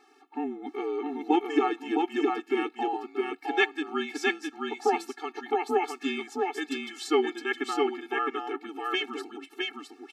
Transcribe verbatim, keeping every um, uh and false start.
who, uh, who love the idea, love the idea of being able to bet connected races, connected races across the country, across, across the days, across and to do so in an economic environment that really favors the horse, favors the horse.